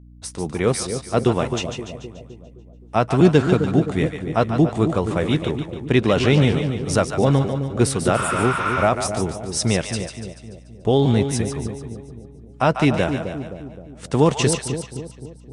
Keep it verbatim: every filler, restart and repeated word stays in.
Ство грез, одуванчик. От выдоха к букве, от буквы к алфавиту, предложению, закону, государству, рабству, смерти. Полный цикл. От и до. В творчестве.